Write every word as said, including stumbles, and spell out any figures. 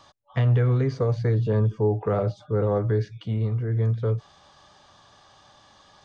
Andouille sausage and foie gras were always key ingredients of